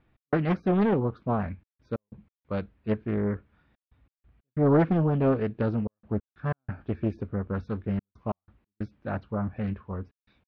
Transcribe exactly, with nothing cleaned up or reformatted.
right next to the window works fine. So, but if you're if you're away from the window, it doesn't work, which kind of defeats the purpose of getting this clock. That's where I'm heading towards.